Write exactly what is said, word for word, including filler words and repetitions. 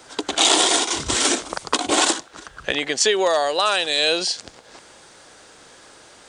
And you can see where our line is.